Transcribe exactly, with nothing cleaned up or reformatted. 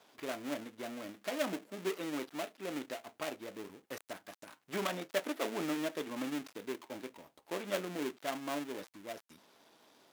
piero ang'wen gi ang'wen ka yamo kudho e ng'wech mar kilomita apar gi aboro e saa ka saa. Jumani chakre kawuono nyaka juma manyien tich adek onge koth, koro inyalo moyo cham maonge wasiwasi.